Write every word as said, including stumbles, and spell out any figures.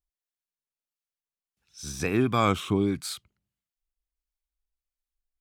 Selber schuld.